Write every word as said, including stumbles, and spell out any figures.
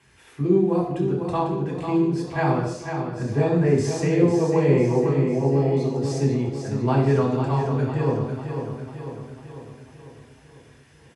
flew up to the top of the king's palace, and then they sailed away over the walls of the city and lighted on the top of the hill.